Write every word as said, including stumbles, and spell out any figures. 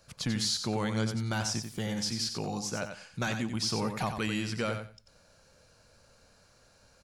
to scoring those massive fantasy scores that maybe we saw a couple of years ago.